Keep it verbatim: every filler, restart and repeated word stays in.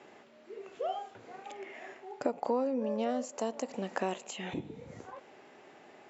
какой у меня остаток на карте